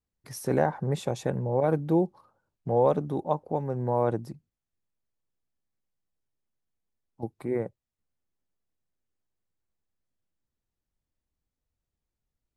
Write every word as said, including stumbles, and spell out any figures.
السلاح مش عشان موارده موارده اقوى من مواردي. اوكي.